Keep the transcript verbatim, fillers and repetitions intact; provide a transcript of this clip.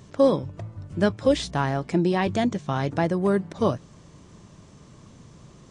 Pull. The push style can be identified by the word push.